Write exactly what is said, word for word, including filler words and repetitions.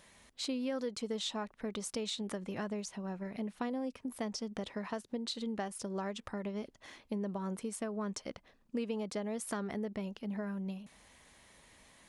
She yielded to the shocked protestations of the others, however, and finally consented that her husband should invest a large part of it in the bonds he so wanted, leaving a generous sum in the bank in her own name.